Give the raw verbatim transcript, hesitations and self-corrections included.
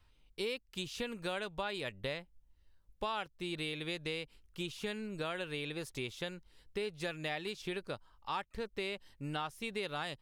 एह् किशनगढ़ ब्हाई अड्डे, भारती रेलवे दे किशनगढ़ रेलवे स्टेशन ते जरनैली सिड़क अट्ठ ते नास्सी दे राहें